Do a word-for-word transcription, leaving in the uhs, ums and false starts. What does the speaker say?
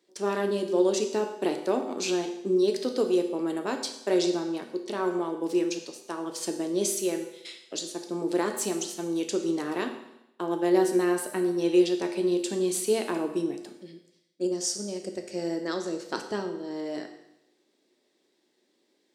Tváranie je dôležitá preto, že niekto to vie pomenovať, prežívam nejakú traumu alebo viem, že to stále v sebe nesiem, že sa k tomu vraciam, že sa mi niečo vynára, ale veľa z nás ani nevie, že také niečo nesie a robíme to. Nina, sú nejaké také naozaj fatálne